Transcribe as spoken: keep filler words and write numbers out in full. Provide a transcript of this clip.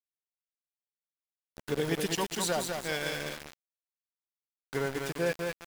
Gravity çok güzel. Ee, Gravity'de